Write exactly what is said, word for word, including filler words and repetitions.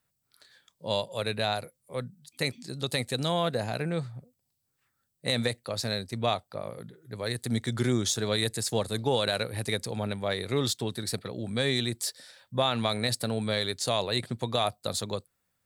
Och, och det där, och tänkte, då tänkte jag, nå det här är nu en vecka och sen är det tillbaka. Det var jättemycket grus och det var jättesvårt att gå där. Helt enkelt om man var i rullstol till exempel omöjligt. Barnvagn nästan omöjligt. Så alla gick nu på gatan så gott